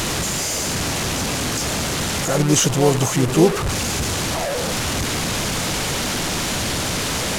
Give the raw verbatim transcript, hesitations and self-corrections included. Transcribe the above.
Как дышит воздух YouTube.